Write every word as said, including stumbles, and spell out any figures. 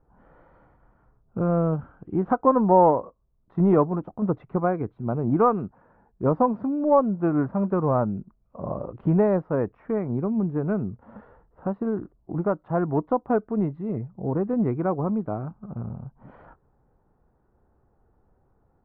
어, 이 사건은 뭐 진위 여부는 조금 더 지켜봐야겠지만은 이런 여성 승무원들을 상대로 한 어, 기내에서의 추행 이런 문제는 사실 우리가 잘 못 접할 뿐이지 오래된 얘기라고 합니다. 어,